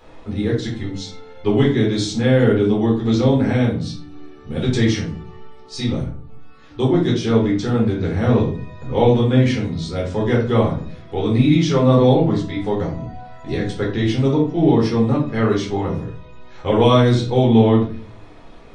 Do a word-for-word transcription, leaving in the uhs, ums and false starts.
and he executes. The wicked is snared in the work of his own hands. Meditation. Selah. The wicked shall be turned into hell, and all the nations that forget God. For the needy shall not always be forgotten. The expectation of the poor shall not perish forever. Arise, O Lord,